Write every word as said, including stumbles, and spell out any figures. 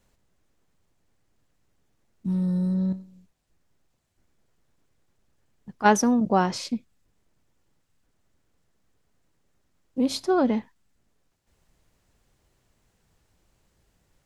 Hum, é quase um guache. Mistura.